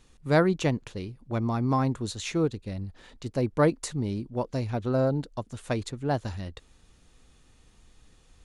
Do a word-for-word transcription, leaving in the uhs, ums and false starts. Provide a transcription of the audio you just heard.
Very gently, when my mind was assured again, did they break to me what they had learned of the fate of Leatherhead.